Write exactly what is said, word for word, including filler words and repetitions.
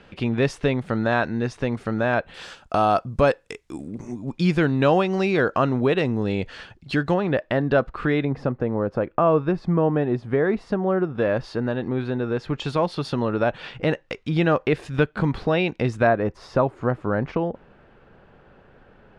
taking this thing from that and this thing from that. Uh, but either knowingly or unwittingly, you're going to end up creating something where it's like, oh, this moment is very similar to this, and then it moves into this, which is also similar to that. And, you know, if the complaint is that it's self-referential,